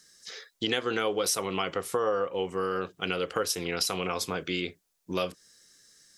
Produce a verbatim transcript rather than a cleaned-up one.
you never know what someone might prefer over another person. You know, someone else might be love